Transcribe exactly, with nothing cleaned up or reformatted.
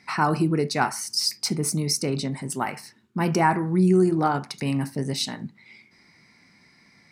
how he would adjust to this new stage in his life. My dad really loved being a physician.